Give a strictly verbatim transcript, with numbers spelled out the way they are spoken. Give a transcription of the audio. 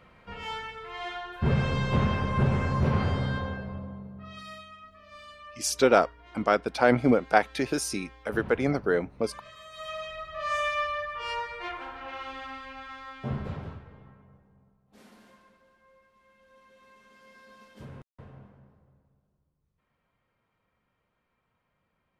He stood up, and by the time he went back to his seat, everybody in the room was...